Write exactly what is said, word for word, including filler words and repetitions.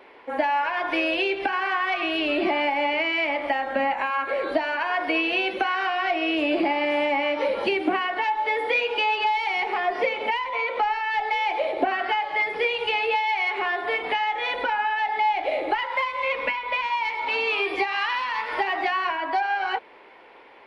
आजादी पाई है तब आजादी पाई है कि भगत सिंह ये हंस कर बोले, भगत सिंह ये हंस कर बोले, वतन पे देती जान सजा दो।